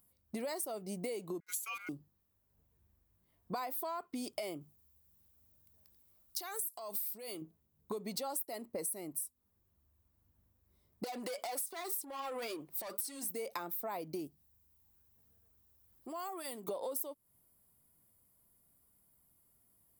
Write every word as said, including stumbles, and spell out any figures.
the rest of the day go be solo. By four p m chance of rain go be just ten percent. Dem dey expect small rain for Tuesday and Friday. More rain go also